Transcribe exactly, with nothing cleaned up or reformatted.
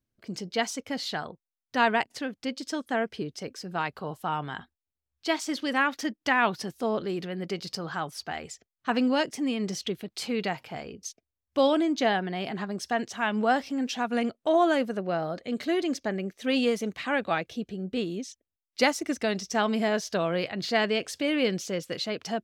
talking to Jessica Shull, Director of Digital Therapeutics for Vicore Pharma. Jess is without a doubt a thought leader in the digital health space, having worked in the industry for two decades. Born in Germany and having spent time working and travelling all over the world, including spending three years in Paraguay keeping bees, Jessica's going to tell me her story and share the experiences that shaped her